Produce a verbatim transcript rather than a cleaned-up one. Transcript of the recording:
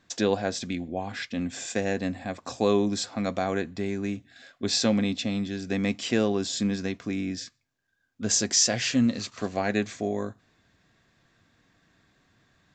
still has to be washed and fed and have clothes hung about it daily with so many changes. They may kill as soon as they please. The succession is provided for.